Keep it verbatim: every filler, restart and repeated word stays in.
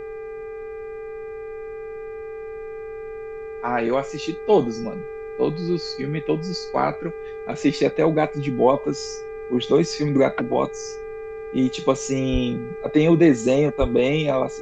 Ah, eu assisti todos, mano. Todos os filmes, todos os quatro. Assisti até o Gato de Botas. Os dois filmes do Gato de Botas. E, tipo assim, tem o desenho também. Ela